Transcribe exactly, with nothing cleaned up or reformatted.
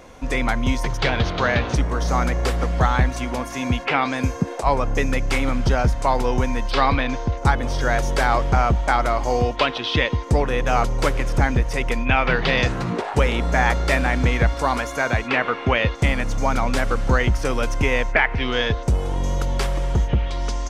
Day my music's gonna spread, supersonic with the rhymes, you won't see me coming. All up in the game, I'm just following the drumming. I've been stressed out about a whole bunch of shit. Rolled it up quick, it's time to take another hit. Way back then I made a promise that I'd never quit, and it's one I'll never break, so let's get back to it.